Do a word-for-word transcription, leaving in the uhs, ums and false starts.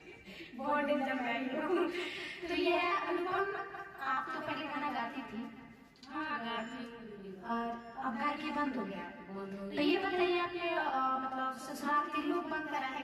बहुत डेंजर मैं। तो ये है अनुपम, आप तो पहले गाना गाती थी? हाँ गाती हूँ। और अब गायकी बंद हो गया? बंद हो गया। तो ये बताइए आपके मतलब ससुराल के लोग बंद करा है?